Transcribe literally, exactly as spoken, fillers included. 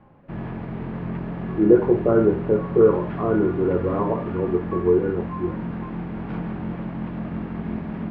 Il accompagne sa sœur Anne de La Barre lors de son voyage en Suède.